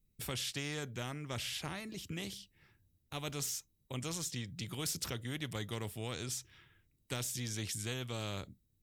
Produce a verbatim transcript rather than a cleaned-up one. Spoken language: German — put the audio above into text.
verstehe dann wahrscheinlich nicht, aber das, und das ist die, die größte Tragödie bei God of War ist, dass sie sich selber